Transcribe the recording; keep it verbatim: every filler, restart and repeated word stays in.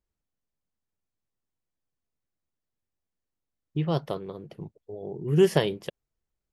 岩田なんてもう、うるさいんちゃ